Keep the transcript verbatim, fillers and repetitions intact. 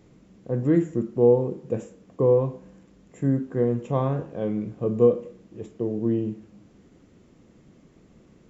Ariff Bongso Desker Chew Kheng Chuan and Herbert Eleuterio